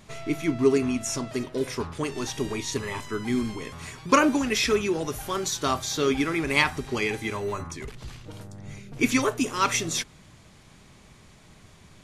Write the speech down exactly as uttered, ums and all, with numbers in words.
if you really need something ultra pointless to waste an afternoon with. But I'm going to show you all the fun stuff, so you don't even have to play it if you don't want to. If you let the options